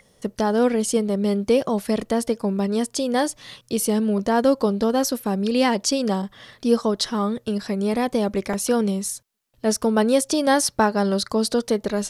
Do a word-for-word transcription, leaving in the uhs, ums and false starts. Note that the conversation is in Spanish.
aceptado recientemente ofertas de compañías chinas y se ha mudado con toda su familia a China, dijo Chang, ingeniera de aplicaciones. Las compañías chinas pagan los costos de traslado